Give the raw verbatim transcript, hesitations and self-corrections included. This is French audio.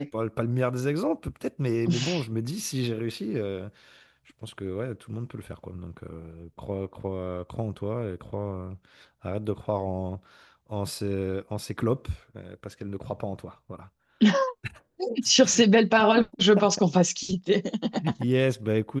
Pas, pas le meilleur des exemples, peut-être, mais, mais bon, je me dis, si j'ai réussi, euh, je pense que ouais, tout le monde peut le faire, quoi. Donc, euh, crois, crois, crois en toi et crois, euh, arrête de croire en, en ces, en ces clopes euh, parce qu'elles ne croient pas en toi. Voilà. Sur ces belles paroles, je pense qu'on va se quitter. Yes, bah écoute.